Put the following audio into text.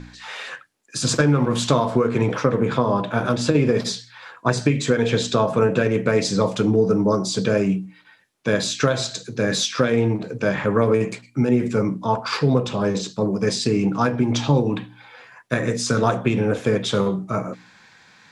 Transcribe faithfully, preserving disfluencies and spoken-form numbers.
It's the same number of staff working incredibly hard. And I say this, I speak to N H S staff on a daily basis, often more than once a day. They're stressed, they're strained, they're heroic. Many of them are traumatized by what they're seeing. I've been told uh, it's uh, like being in a theatre uh,